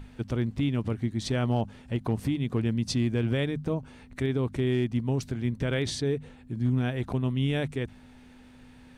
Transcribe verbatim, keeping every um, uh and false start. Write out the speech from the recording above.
Trentino, per cui siamo ai confini con gli amici del Veneto, credo che dimostri l'interesse di una economia che